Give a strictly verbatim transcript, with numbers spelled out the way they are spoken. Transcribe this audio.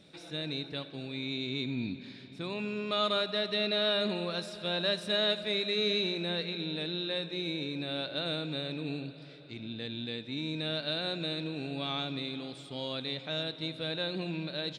أحسن تقويم ثم رددناه أسفل سافلين إلا الذين آمنوا إلا الذين آمنوا وعملوا الصالحات فلهم أجر